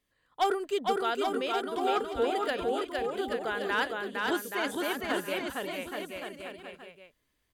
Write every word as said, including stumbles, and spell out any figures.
اور ان کی دکانوں میں توڑ پھوڑ کر دکاندار غصے سے بھر گئے۔